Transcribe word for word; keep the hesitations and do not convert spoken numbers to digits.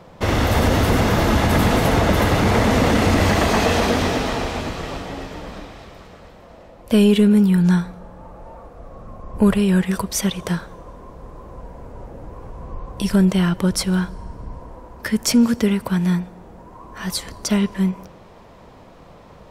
내 이름은 유나. 올해 열일곱 살이다. 이건 내 아버지와 그 친구들에 관한 아주 짧은